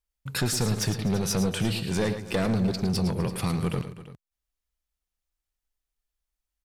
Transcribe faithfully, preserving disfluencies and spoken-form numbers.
Christian erzählt mir, dass er natürlich sehr gerne mit in den Sommerurlaub fahren würde.